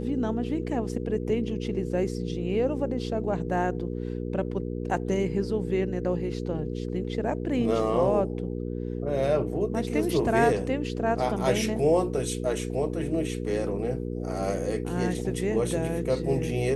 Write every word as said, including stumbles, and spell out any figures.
Vi não, mas vem cá, você pretende utilizar esse dinheiro ou vai deixar guardado para até resolver, né, dar o restante? Tem que tirar print, Não, foto. é, eu vou ter Mas que tem o extrato, resolver. tem o extrato A- também, As né? contas, as contas não esperam, né? Ah, É que a Ah, isso é gente gosta de ficar verdade. com é. dinheiro